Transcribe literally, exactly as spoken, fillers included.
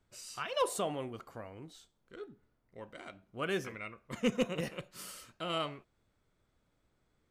I know someone with Crohn's. Good. Or bad. What is it? I mean, I don't... yeah. um,